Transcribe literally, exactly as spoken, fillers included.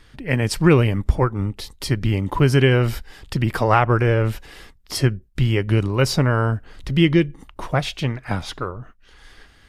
And it's really important to be inquisitive, to be collaborative, to be a good listener, to be a good question asker.